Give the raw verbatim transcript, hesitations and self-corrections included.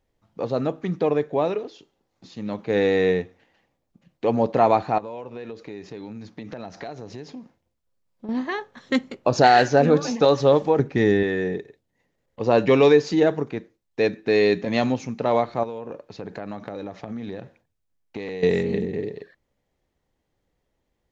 o sea, no pintor de cuadros, sino que como trabajador de los que según les pintan las casas y eso. Ajá. O sea, es algo No, no. chistoso porque, o sea, yo lo decía porque te- te- teníamos un trabajador cercano acá de la familia Sí. que